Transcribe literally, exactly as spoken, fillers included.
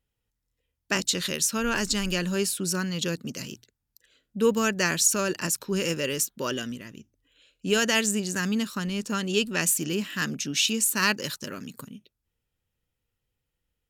بچه خرس‌ها را از جنگل‌های سوزان نجات می‌دهید. دو بار در سال از کوه اورست بالا می‌روید. یا در زیرزمین خانه‌تان یک وسیله همجوشی سرد اختراع می‌کنید.